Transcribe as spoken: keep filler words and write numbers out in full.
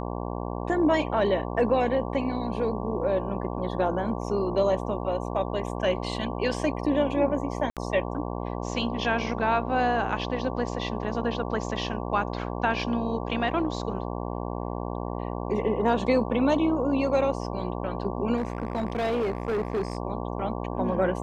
Também, olha, agora tenho um jogo, eh, nunca tinha jogado antes, o The Last of Us para a PlayStation. Eu sei que tu já jogavas isso antes, certo? Sim, já jogava, acho que desde a PlayStation três ou desde a PlayStation quatro. Estás no primeiro ou no segundo? Já joguei o primeiro e o- e agora o segundo, pronto. O novo que comprei foi, foi o segundo, pronto, porque como Uhum. agora